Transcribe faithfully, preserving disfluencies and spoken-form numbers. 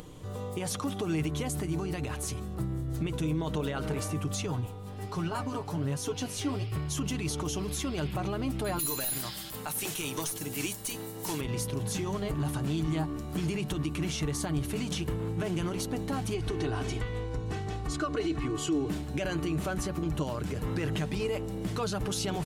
e ascolto le richieste di voi ragazzi. Metto in moto le altre istituzioni, collaboro con le associazioni, suggerisco soluzioni al Parlamento e al governo affinché i vostri diritti, come l'istruzione, la famiglia, il diritto di crescere sani e felici, vengano rispettati e tutelati. Scopri di più su garanteinfanzia punto org per capire cosa possiamo